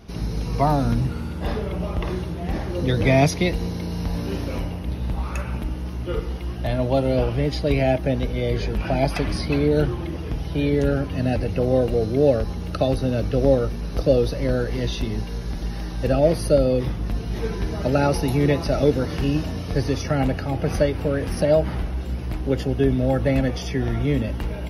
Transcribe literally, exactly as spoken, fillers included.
burn your gasket. And what will eventually happen is your plastics here, here, and at the door will warp, causing a door close error issue. It also allows the unit to overheat because it's trying to compensate for itself, which will do more damage to your unit.